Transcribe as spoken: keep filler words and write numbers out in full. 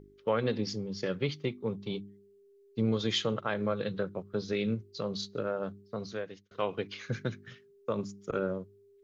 Freunde, die sind mir sehr wichtig und die, die muss ich schon einmal in der Woche sehen, sonst, äh, sonst werde ich traurig. Sonst äh,